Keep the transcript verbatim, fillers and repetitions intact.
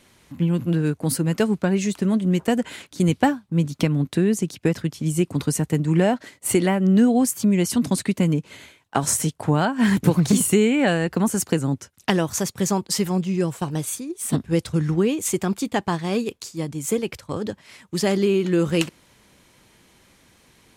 millions de consommateurs. Vous parlez justement d'une méthode qui n'est pas médicamenteuse et qui peut être utilisée contre certaines douleurs. C'est la neurostimulation transcutanée. Alors c'est quoi ? Pour qui c'est ? euh, Comment ça se présente ? Alors ça se présente, c'est vendu en pharmacie, ça mmh. peut être loué. C'est un petit appareil qui a des électrodes. Vous allez le régler.